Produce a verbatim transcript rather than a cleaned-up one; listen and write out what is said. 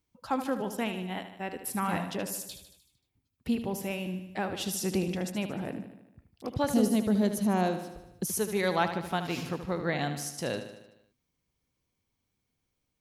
comfortable saying it, that it's not yeah. just people saying, oh, it's just a dangerous neighborhood. Well, plus those neighborhoods have a severe lack of funding for programs to